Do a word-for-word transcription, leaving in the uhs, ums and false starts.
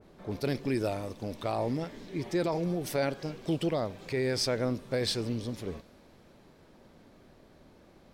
Com tranquilidade, com calma e ter alguma oferta cultural, que é essa a grande pecha de Mozambique.